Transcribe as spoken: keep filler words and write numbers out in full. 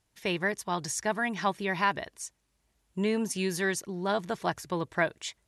favorites while discovering healthier habits. Noom's users love the flexible approach,